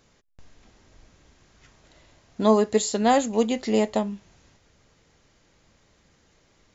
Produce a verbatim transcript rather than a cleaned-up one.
новый персонаж будет летом